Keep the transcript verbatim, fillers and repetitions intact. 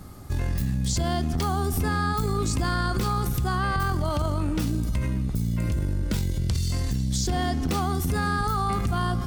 Všetko sa už dávno stalo, všetko sa opakuje.